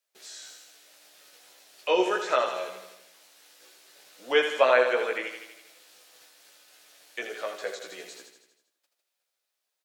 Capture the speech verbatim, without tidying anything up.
over time with viability in the context of the Institute.